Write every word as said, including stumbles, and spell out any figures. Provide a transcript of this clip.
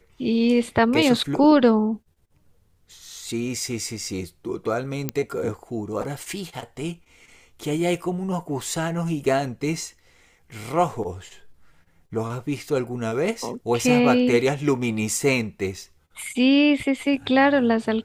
Y está Que muy eso flu- oscuro. Sí, sí, sí, sí, totalmente c- oscuro. Ahora fíjate que ahí hay como unos gusanos gigantes rojos. ¿Los has visto alguna vez? O Ok. esas bacterias luminiscentes. Sí, sí, sí, claro, las